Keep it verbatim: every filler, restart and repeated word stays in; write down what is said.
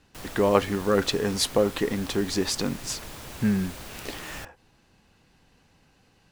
The God who wrote it and spoke it into existence. Hmm.